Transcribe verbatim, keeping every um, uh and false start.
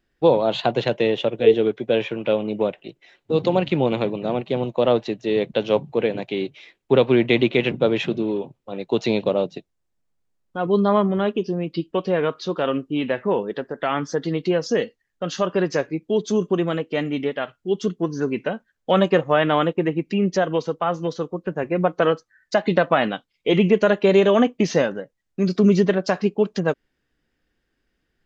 আর সাথে সাথে সরকারি জবে প্রিপারেশনটাও নিবো আর কি। তো তোমার কি মনে হয় বন্ধু, আমার কি এমন করা উচিত যে একটা জব করে, নাকি পুরোপুরি ডেডিকেটেড ভাবে শুধু মানে কোচিং এ করা উচিত? না বন্ধু, আমার মনে হয় কি তুমি ঠিক পথে আগাচ্ছ। কারণ কি দেখো, এটা তো একটা আনসার্টিনিটি আছে। কারণ সরকারি চাকরি প্রচুর পরিমাণে ক্যান্ডিডেট আর প্রচুর প্রতিযোগিতা। অনেকের হয় না, অনেকে দেখি তিন চার বছর পাঁচ বছর করতে থাকে, বাট তারা চাকরিটা পায় না। এদিক দিয়ে তারা ক্যারিয়ারে অনেক পিছিয়ে যায়। কিন্তু তুমি যদি একটা চাকরি করতে থাকো